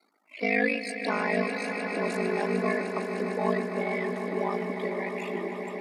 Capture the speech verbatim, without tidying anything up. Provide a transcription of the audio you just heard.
Harry Styles was a member of the boy band One Direction.